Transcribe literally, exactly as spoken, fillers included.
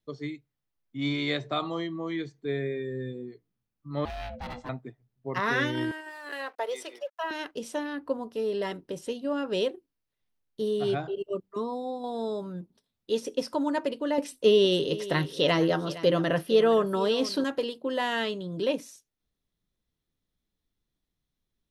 sí, y está muy, muy, este, muy interesante, porque... Ah, parece que eh, esa, esa como que la empecé yo a ver, eh, ajá, pero no... Es, es como una película ex- eh, extranjera, digamos, pero me refiero, no es una película en inglés.